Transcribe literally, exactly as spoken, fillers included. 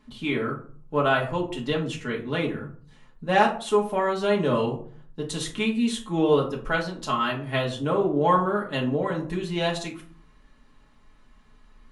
here what I hope to demonstrate later, that, so far as I know, the Tuskegee School at the present time has no warmer and more enthusiastic